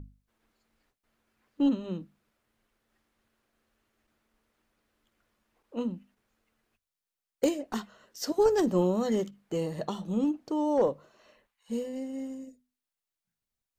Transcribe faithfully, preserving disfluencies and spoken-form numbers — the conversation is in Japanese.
うんうん。うん。え、あ、そうなのあれって。あ、本当。へえ。